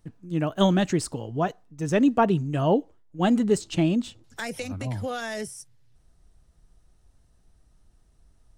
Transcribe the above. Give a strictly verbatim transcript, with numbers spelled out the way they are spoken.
you know, elementary school. What does anybody know? When did this change? I think I because